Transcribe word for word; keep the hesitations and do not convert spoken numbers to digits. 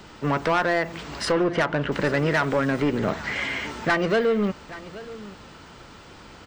Următoare, soluția pentru prevenirea îmbolnăvirilor. La nivelul